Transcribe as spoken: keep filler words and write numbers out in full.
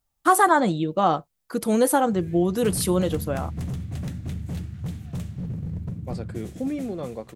파산하는 이유가 그 동네 사람들 모두를 지원해줘서야. 맞아. 그 호미 문화인가